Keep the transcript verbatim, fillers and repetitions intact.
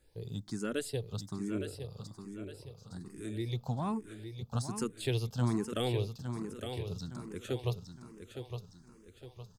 Які зараз я просто зараз я просто зараз я лікував, просто це через отримані травми, отримані травми. Якщо просто, якщо просто, якщо просто